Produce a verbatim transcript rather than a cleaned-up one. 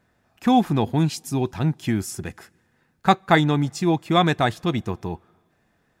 恐怖の本質を探求すべく各界の道を極めた人々と、